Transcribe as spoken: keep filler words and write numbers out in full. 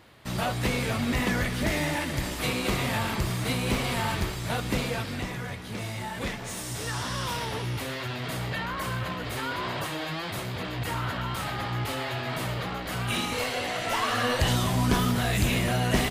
of the American, yeah, yeah, of the American. Which no, no, no, no. Yeah, alone on the hill.